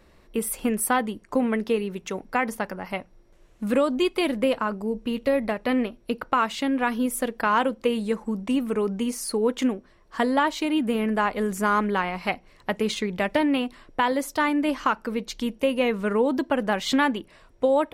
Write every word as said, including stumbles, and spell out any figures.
ਇਸ ਹਿੰਸਾ ਦੀ ਘੁੰਮਣ ਘੇਰੀ ਵਿੱਚੋਂ ਕੱਢ ਸਕਦਾ ਹੈ। ਵਿਰੋਧੀ ਧਿਰ ਦੇ ਆਗੂ ਪੀਟਰ ਡਟਨ ਨੇ ਇੱਕ ਭਾਸ਼ਣ ਰਾਹੀਂ ਸਰਕਾਰ ਉੱਤੇ ਯਹੂਦੀ ਵਿਰੋਧੀ ਸੋਚ ਨੂੰ ਹੱਲਾਸ਼ੇਰੀ ਦੇਣ ਦਾ ਇਲਜ਼ਾਮ ਲਾਇਆ ਹੈ ਅਤੇ ਸ਼੍ਰੀ ਡਟਨ ਨੇ ਪੈਲੇਸਟਾਈਨ ਦੇ ਹੱਕ ਵਿੱਚ ਕੀਤੇ ਗਏ ਵਿਰੋਧ ਪ੍ਰਦਰਸ਼ਨਾਂ ਦੀ ਪੋਰਟ